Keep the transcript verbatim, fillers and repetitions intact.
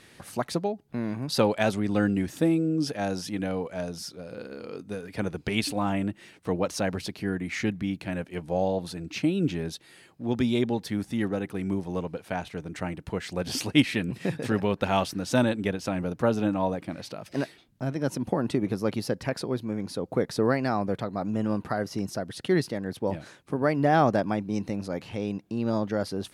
flexible. Mm-hmm. So as we learn new things, as you know, as uh, the kind of the baseline for what cybersecurity should be kind of evolves and changes, we'll be able to theoretically move a little bit faster than trying to push legislation through both the House and the Senate and get it signed by the president and all that kind of stuff. And I think that's important too, because like you said, tech's always moving so quick. So right now they're talking about minimum privacy and cybersecurity standards. Well, yeah. for right now, that might mean things like, hey, email addresses